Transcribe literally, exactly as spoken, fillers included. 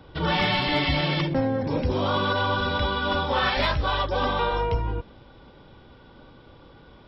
Mungu wa Yakobo.